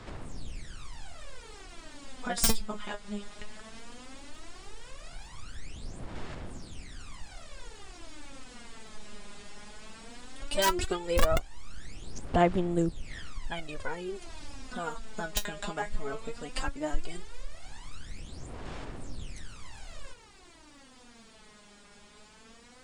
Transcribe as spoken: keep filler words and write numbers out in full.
Why does this keep on happening? Okay, I'm just gonna leave out. Diving loop ninety right. Oh, I'm just gonna come back and real quickly copy that again.